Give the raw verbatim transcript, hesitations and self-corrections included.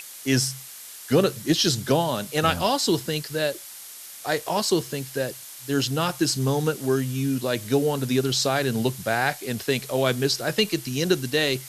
is gonna, it's just gone. And yeah. I also think that, I also think that there's not this moment where you like go on to the other side and look back and think, oh, I missed. I think at the end of the day,